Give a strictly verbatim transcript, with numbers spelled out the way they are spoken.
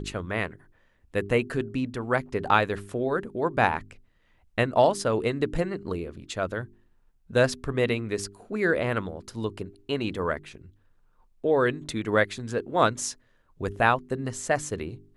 such a manner that they could be directed either forward or back, and also independently of each other, thus permitting this queer animal to look in any direction, or in two directions at once, without the necessity